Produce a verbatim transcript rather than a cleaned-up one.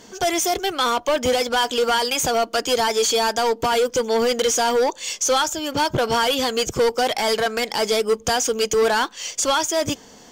परिसर में महापौर धीरज बाकलीवाल ने सभापति राजेश यादव, उपायुक्त मोहिंद्र साहू, स्वास्थ्य विभाग प्रभारी हमीद खोकर, एल रमेन, अजय गुप्ता, सुमित ओरा, स्वास्थ्य अधिकारी